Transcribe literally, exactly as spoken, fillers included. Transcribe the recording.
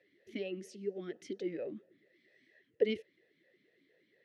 things you want to do. But if